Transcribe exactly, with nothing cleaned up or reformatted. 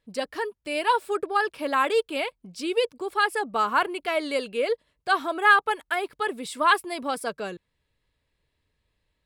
जखन तेरह फुटबॉल खेलाड़ीकेँ जीवित गुफासँ बाहर निकालि लेल गेल तँ हमरा अपन आँखि पर विश्वास नहि भऽ सकल।